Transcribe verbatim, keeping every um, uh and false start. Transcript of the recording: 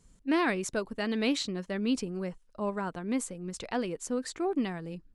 Mary spoke with animation of their meeting with, or rather missing, Mister Elliot so extraordinarily,